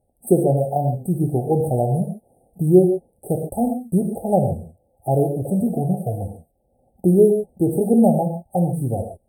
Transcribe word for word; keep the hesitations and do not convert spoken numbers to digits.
सोरबानो आं टिभिखौ अन खालामो बियो खेबथाम बिप खालामो आरो उखुन्दै गनो हमो। बेयो बेफोरगोन नामा आं गिबाय।